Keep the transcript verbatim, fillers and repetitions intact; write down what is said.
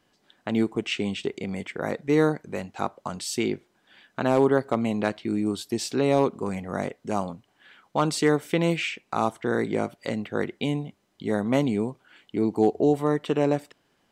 and you could change the image right there, then tap on save. And I would recommend that you use this layout going right down. Once you're finished, after you have entered in your menu, you'll go over to the left